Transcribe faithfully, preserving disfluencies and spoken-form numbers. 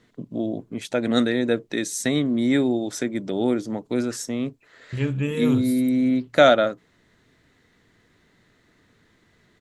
O Instagram dele deve ter cem mil seguidores, uma coisa assim. Meu Deus. E, cara,